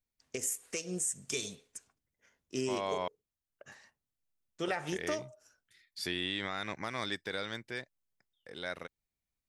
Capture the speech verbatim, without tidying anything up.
Steins Gate. Y, Oh, ¿tú la has visto? ok. Sí, mano, mano, literalmente la